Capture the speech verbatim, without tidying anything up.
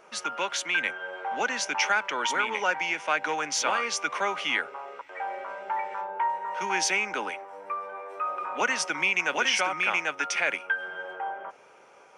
What is the book's meaning? What is the trapdoor's meaning? Where will I be if I go inside? Why is the crow here? Who is angling? What is the meaning of the shotgun? What is the meaning of the teddy?